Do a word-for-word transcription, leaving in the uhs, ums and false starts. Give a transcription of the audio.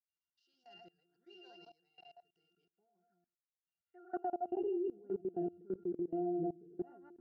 She had been really mad the day before. It was a pity you waited up to do that.